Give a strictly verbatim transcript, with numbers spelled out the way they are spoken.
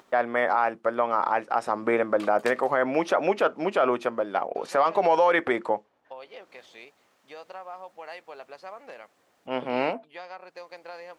al, al perdón, a, a Sambil, en verdad. Tiene que coger mucha, mucha, mucha lucha, en verdad. Se van como dos y pico. Oye, que sí. Yo trabajo por ahí, por la Plaza Bandera. Uh-huh. Yo agarro y tengo que entrar, dije,